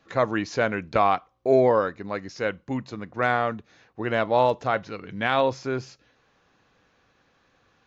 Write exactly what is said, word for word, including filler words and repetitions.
recovery center dot org. And like I said, boots on the ground. We're going to have all types of analysis